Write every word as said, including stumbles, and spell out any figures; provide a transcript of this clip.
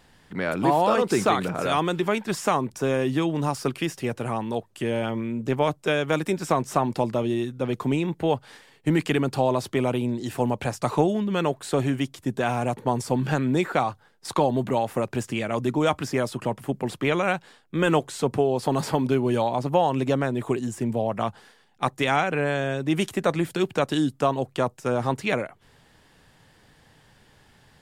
med lyfta ja, någonting exakt. Kring det här. Ja, men det var intressant. Jon Hasselqvist heter han och eh, det var ett eh, väldigt intressant samtal där vi, där vi kom in på hur mycket det mentala spelar in i form av prestation, men också hur viktigt det är att man som människa ska må bra för att prestera. Och det går ju att applicera såklart på fotbollsspelare, men också på sådana som du och jag, alltså vanliga människor i sin vardag. Att det är, det är viktigt att lyfta upp det till ytan och att hantera det.